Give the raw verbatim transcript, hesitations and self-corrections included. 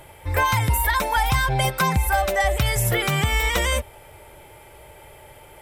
Crying somewhere because of the history.